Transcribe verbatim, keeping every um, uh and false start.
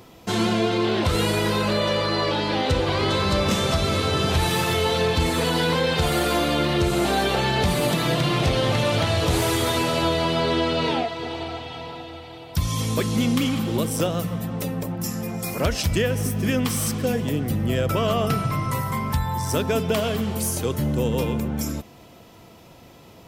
Подними глаза в рождественское небо, загадай все то,